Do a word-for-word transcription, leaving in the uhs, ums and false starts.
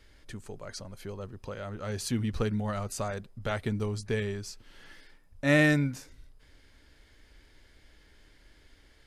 two fullbacks on the field every play. I, I assume he played more outside back in those days. And